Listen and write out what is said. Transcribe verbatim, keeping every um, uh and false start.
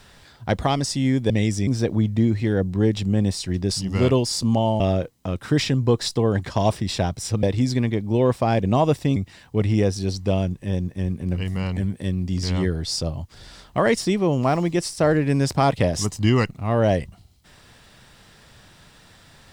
I promise you the amazing things that we do here at Bridge Ministry, this little small uh, uh, Christian bookstore and coffee shop, so that he's going to get glorified and all the thing what he has just done in in in, Amen. in, in these yeah. years. So, all right, Steve, why don't we get started in this podcast? Let's do it. All right.